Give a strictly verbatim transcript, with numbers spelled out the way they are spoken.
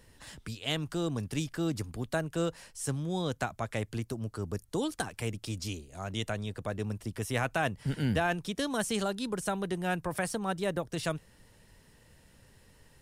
P M ke, menteri ke, jemputan ke, semua tak pakai pelitup muka. Betul tak K D K J? Ha, dia tanya kepada Menteri Kesihatan. Mm-mm. Dan kita masih lagi bersama dengan Profesor Madya Doktor Syam